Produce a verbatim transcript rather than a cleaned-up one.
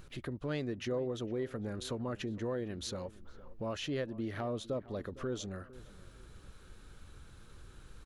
She complained that Joe was away from them so much enjoying himself, while she had to be housed up like a prisoner.